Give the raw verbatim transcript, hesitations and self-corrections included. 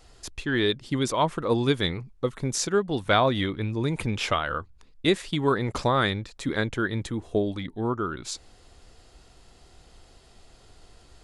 this period, he was offered a living of considerable value in Lincolnshire, if he were inclined to enter into holy orders.